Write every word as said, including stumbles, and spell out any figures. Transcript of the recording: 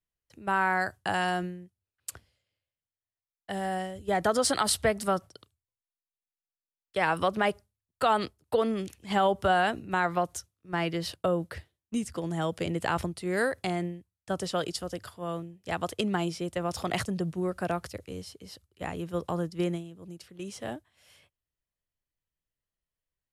Maar um, uh, ja, dat was een aspect wat, ja, wat mij kan, kon helpen, maar wat mij dus ook niet kon helpen in dit avontuur. En dat is wel iets wat ik gewoon, ja, wat in mij zit en wat gewoon echt een de boer karakter is. Is ja, je wilt altijd winnen en je wilt niet verliezen.